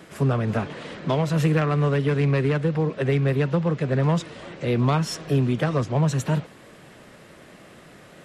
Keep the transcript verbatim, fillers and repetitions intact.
Fundamental. Vamos a seguir hablando de ello de inmediato, por, de inmediato porque tenemos eh, más invitados. Vamos a estar